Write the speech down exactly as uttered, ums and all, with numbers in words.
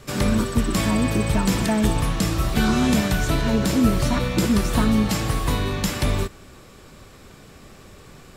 Mà quý vị thấy tôi trồng ở đây nó là sẽ thay đổi màu sắc của màu xanh.